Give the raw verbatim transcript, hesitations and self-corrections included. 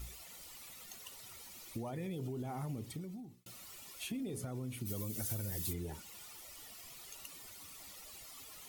Wane ne Bola Ahmad Tinubu? Shi ne sabon shugaban ƙasar Najeriya.